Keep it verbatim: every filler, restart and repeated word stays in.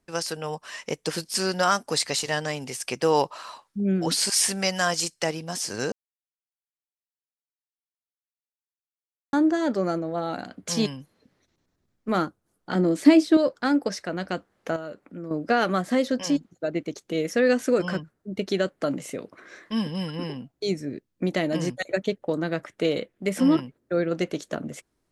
はその、えっと、普通のあんこしか知らないんですけど、おうん。すすめな味ってあります？スタンダードなのはチーうん。まあ、あの、最初あんこしかなかったのが、まあ、最初うん。チーズが出てきて、それがすごい画期うん。的だったんですよ。うん。うん。チーズみたいなうん。時代が結構長くて、で、その後いうん。ろいろ出てきたんです。